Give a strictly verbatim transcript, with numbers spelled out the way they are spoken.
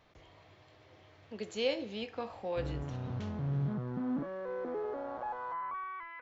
где вика ходит